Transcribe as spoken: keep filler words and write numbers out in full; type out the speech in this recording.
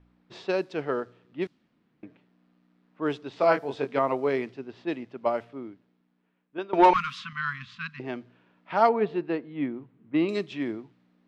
said to her, "Give me drink," for his disciples had gone away into the city to buy food. Then the woman of Samaria said to him, "How is it that you, being a Jew,